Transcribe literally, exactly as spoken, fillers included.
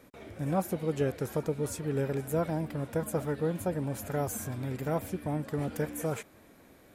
Nel nostro progetto è stato possibile realizzare anche una terza frequenza che mostrasse nel grafico anche una terza